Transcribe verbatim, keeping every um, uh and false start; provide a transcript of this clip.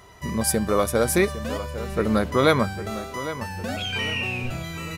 No siempre va a ser así, pero no hay problema.